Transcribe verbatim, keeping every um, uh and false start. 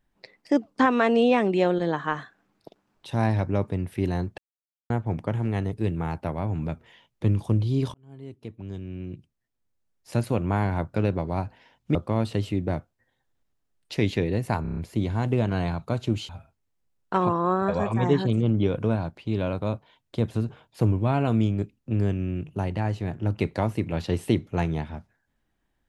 คือทำอันนี้อย่างเดียวเลยเหรอคะใช่ครับเราเป็นฟรีแลนซ์นะผมก็ทำงานอย่างอื่นมาแต่ว่าผมแบบเป็นคนที่ค่อนข้างที่จะเก็บเงินสัดส่วนมากครับก็เลยแบบว่าแล้วก็ใช้ชีวิตแบบเฉยๆได้สามสี่ห้าเดือนอะไรครับก็ชิวอ๋อๆเพราะแต่ว่าเข้าใจไม่ได้เข้าใจใช้เงินเยอะด้วยครับพี่แล้วเราก็เก็บสสมมุติว่าเรามีเงินเงินรายได้ใช่ไหมเราเก็บเก้าสิบเราใช้สิบอะไรเงี้ยครับ